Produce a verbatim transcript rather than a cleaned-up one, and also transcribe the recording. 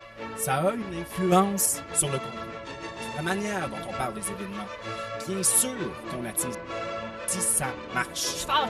Ça a une influence sur le contenu, la manière dont on parle des événements. Bien sûr qu'on attise si ça marche. Je suis fort.